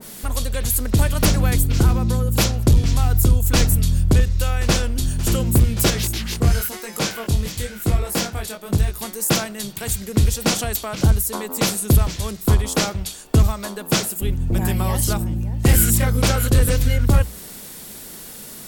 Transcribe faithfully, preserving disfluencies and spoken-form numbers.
Man runtergehört du mit Polter zu waxen, aber Bro, versuch du mal zu flexen mit deinen stumpfen Texten. Bro, das ist der Grund, warum ich gegen Flawless Rap halt hab. Und der Grund ist dein in dreißig Minuten geschissener Scheißbad. Alles in mir zieht sich zusammen und will dich schlagen. Doch am Ende bleibst du zufrieden mit ja, dem ja, Auslachen. Ja, ja. Es ist ja gut, also der selbst neben